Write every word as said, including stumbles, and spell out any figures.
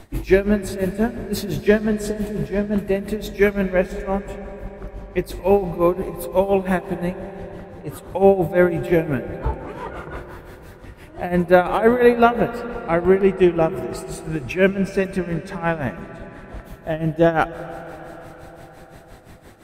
German center. This is German center, German dentist, German restaurant. It's all good. It's all happening. It's all very German. And uh, I really love it. I really do love this. This is the German center in Thailand. And uh,